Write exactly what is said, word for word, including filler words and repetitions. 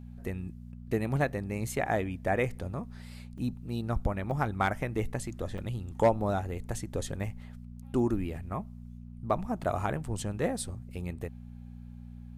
ten, tenemos la tendencia a evitar esto, ¿no? Y, y nos ponemos al margen de estas situaciones incómodas, de estas situaciones turbias, ¿no? Vamos a trabajar en función de eso, en entender